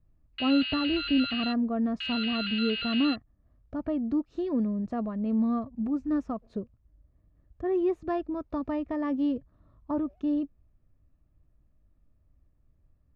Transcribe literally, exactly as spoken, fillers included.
पैँतालिस दिन आराम गर्न सल्लाह दिएकामा तपाईँ दुखी हुनुहुन्छ भन्ने म बुझ्न सक्छु। तर यसबाहेक म तपाईँका लागि अरू केही